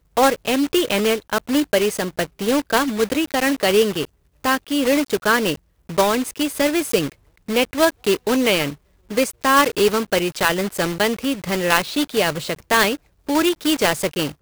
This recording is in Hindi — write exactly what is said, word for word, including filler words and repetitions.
और एम टी एन एल अपनी परिसंपत्तियों का मुद्रीकरण करेंगे ताकि ऋण चुकाने, बॉन्ड्स की सर्विसिंग, नेटवर्क के उन्नयन, विस्तार एवं परिचालन संबंधी धनराशि की आवश्यकताएं पूरी की जा सकें।